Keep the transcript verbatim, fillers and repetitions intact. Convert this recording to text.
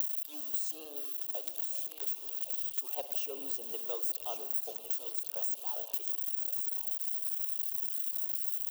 You seem uh, to have chosen the most unfortunate personality.